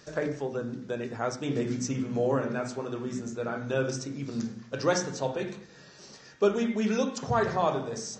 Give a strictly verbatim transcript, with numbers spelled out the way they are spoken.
Faithful than, than it has been. Maybe it's even more, and that's one of the reasons that I'm nervous to even address the topic. But we, we've looked quite hard at this.